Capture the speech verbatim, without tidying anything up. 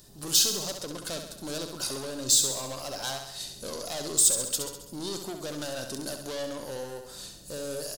bulshadu hadda markaad magaalo ku dhaxalweynayso ama alca aad u socoto miyay ku garanayaan in abwaano oo